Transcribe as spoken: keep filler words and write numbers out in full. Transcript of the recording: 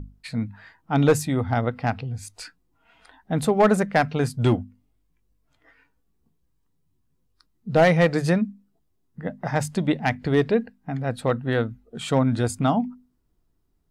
unless you have a catalyst. And so, what does a catalyst do? Dihydrogen has to be activated, and that is what we have shown just now.